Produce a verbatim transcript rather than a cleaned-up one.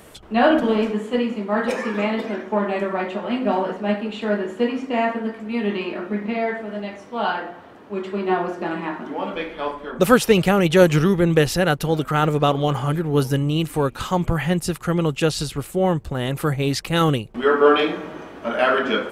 Notably, the city's emergency management coordinator, Rachel Engel, is making sure that city staff and the community are prepared for the next flood, which we know is going to happen. You want to make healthcare. The first thing County Judge Ruben Becerra told a crowd of about one hundred was the need for a comprehensive criminal justice reform plan for Hays County. We are burning an average of